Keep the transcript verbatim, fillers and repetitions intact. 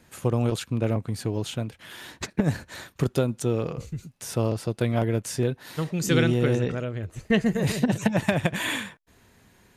foram eles que me deram a conhecer o Alexandre. Portanto, só, só tenho a agradecer. Não conheceu grande e, coisa, claramente.